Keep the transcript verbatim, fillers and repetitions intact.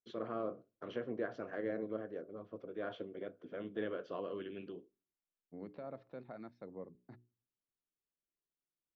بصراحة أنا شايف إن دي أحسن حاجة يعني الواحد يعملها الفترة دي، عشان بجد فاهم الدنيا بقت صعبة أوي اليومين دول. وتعرف تلحق نفسك برضه.